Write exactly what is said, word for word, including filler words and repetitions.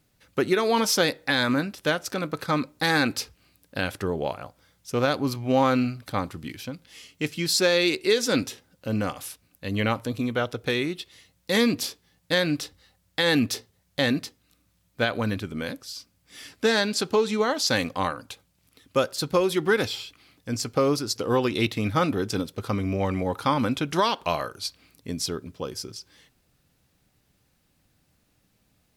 But you don't want to say amment. That's going to become ant after a while. So that was one contribution. If you say isn't enough, and you're not thinking about the page, ent, ent, ent, ent, that went into the mix. Then suppose you are saying aren't. But suppose you're British, and suppose it's the early eighteen hundreds and it's becoming more and more common to drop R's in certain places.